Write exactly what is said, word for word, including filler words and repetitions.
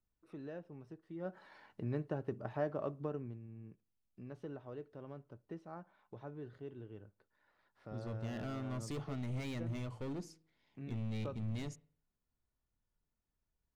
في الله ثم ثق فيها ان انت هتبقى حاجة اكبر من الناس اللي حواليك طالما انت بتسعى وحابب الخير لغيرك. بالظبط. يعني انا فانا نصيحة اتبسطت نهاية جدا. نهاية خالص، امم ان اتفضل. الناس